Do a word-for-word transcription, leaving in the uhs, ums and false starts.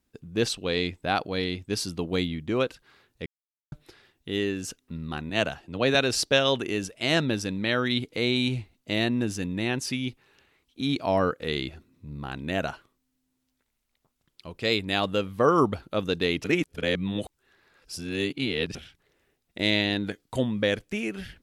this way, that way, this is the way you do it, is Manera. And the way that is spelled is M as in Mary, A, N as in Nancy, E R A, Manera. Okay, now the verb of the day, and convertir